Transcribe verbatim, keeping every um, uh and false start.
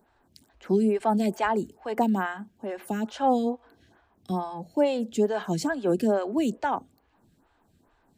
厨余放在家里会干嘛？会发臭，呃，会觉得好像有一个味道。